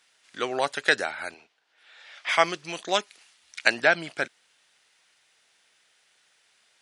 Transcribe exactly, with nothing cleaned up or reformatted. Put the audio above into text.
لوڵاتە کەدا هەن. حامد موطلق ئەندامی